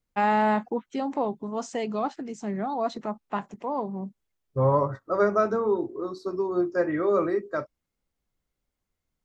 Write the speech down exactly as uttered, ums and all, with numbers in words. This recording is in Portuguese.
Ah, curti um pouco. Você gosta de São João? Gosta de ir para Parque do Povo? Gosto. Na verdade, eu, eu sou do interior ali,